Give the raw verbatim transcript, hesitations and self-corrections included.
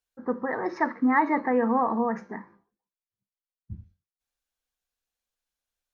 Утопилися в князя та його гостя.